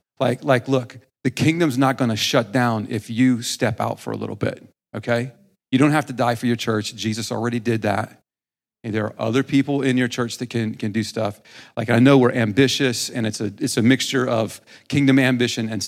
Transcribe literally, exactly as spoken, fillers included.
Like, like, look, the kingdom's not going to shut down if you step out for a little bit, okay? You don't have to die for your church. Jesus already did that. And there are other people in your church that can, can do stuff. Like, I know we're ambitious, and it's a it's a mixture of kingdom ambition and